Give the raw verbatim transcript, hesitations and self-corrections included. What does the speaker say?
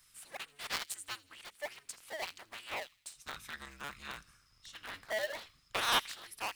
three minutes and then waited for him to fall on the way out. He's not figuring it out yet. Should I call? Actually, he's talking